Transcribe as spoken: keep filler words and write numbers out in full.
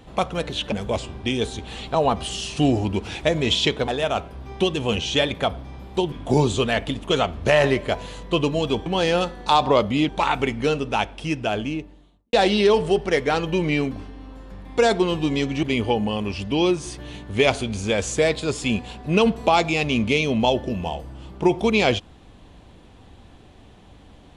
Para como é que esse negócio desse? É um absurdo, é mexer com a galera toda evangélica, todo gozo, né? Aquele coisa bélica, todo mundo. Amanhã abro a Bíblia, pá, brigando daqui, dali. E aí eu vou pregar no domingo. Prego no domingo de em Romanos doze, verso dezessete, assim: não paguem a ninguém o mal com o mal. Procurem agir